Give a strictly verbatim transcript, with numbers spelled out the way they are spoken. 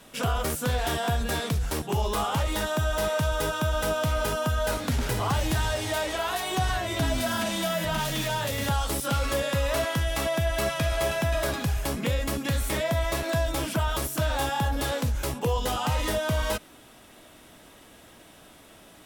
Жақсы әнің болайын. Ай, ай, ай, ай, ай, ай, ай, ай, ай, ай, ақ сәулем, мен де сенің жақсы әнің болайын.